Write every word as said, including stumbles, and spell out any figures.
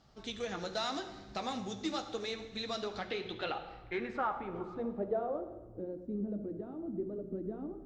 කිව්වේ හැමදාම තමන් බුද්ධිමත්ව මේ පිළිබඳව කටයුතු කළා. ඒ නිසා අපි මුස්ලිම් ප්‍රජාව, සිංහල ප්‍රජාව, දෙමළ ප්‍රජාව